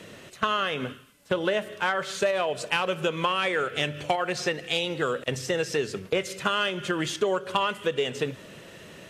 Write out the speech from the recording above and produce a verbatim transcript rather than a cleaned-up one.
time to lift ourselves out of the mire and partisan anger and cynicism. It's time to restore confidence and